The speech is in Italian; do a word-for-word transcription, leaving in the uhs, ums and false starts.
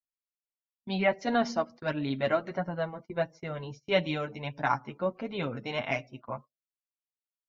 Migrazione al software libero dettata da motivazioni sia di ordine pratico che di ordine etico.